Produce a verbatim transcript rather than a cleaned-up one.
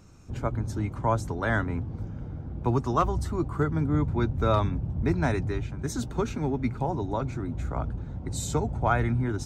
truck until you cross the Laramie. But with the level two equipment group, with um, Midnight Edition, this is pushing what would be called a luxury truck. It's so quiet in here. The